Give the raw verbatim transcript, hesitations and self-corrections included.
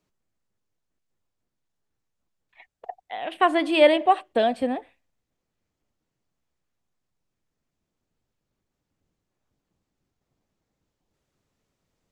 É, fazer dinheiro é importante, né?